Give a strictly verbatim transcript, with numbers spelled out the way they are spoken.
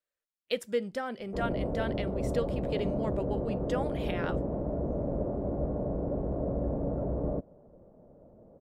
It's been done and done and done, and we still keep getting more, but what we don't have